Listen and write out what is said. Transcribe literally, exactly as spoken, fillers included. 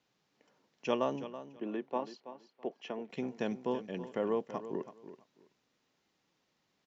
Jalan Belibas Po Chiak Keng Temple and Farrer Park Road